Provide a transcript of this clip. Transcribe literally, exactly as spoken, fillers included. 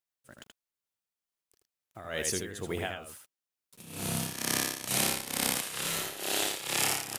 All right, so here's what we have.